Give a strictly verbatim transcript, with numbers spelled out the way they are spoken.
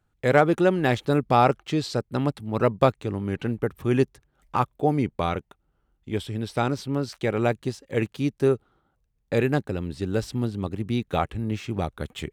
Eravikulam national پارك چھِ ستَنمتھ مربع کِلومیٖٹرن پٮ۪ٹھ پھٔہلِتھ اکھ قومی پارک یۄسہٕ ہندوستانَس منٛز کیرالہ کِس اڈکیی تہٕ ایرناکولم ضِلعس منٛز مغربی گھاٹھن نِش واقعہ چھِ ۔